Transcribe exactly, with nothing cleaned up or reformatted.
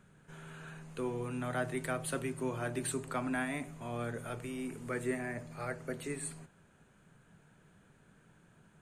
तो नवरात्रि का आप सभी को हार्दिक शुभकामनाएं। और अभी बजे हैं आठ पच्चीस